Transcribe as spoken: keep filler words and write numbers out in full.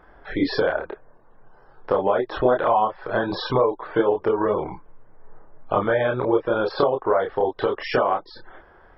he said. The lights went off and smoke filled the room. A man with an assault rifle took shots,